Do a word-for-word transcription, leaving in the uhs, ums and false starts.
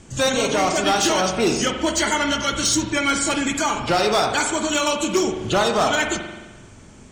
Thank you, Charles. That's yours, please. You put your hand and you're going to shoot them and suddenly come. Driver. That's what you're allowed to do. Driver.